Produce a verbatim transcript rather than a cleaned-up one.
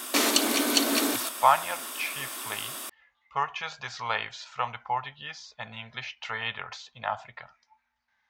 The Spaniard chiefly purchased the slaves from the Portuguese and English traders in Africa.